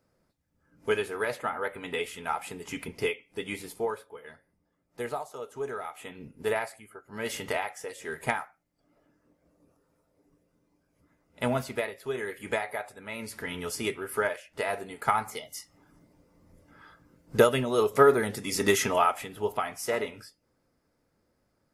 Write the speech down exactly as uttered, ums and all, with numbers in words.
where there's a restaurant recommendation option that you can tick that uses Foursquare. There's also a Twitter option that asks you for permission to access your account. And once you've added Twitter, if you back out to the main screen, you'll see it refresh to add the new content. Delving a little further into these additional options, we'll find Settings,